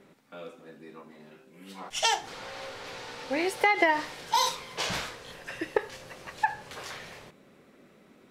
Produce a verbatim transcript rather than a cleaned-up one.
Where's Dada?